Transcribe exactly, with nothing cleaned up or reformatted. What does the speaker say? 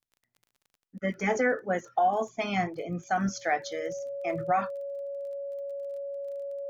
The desert was all sand in some stretches, and rock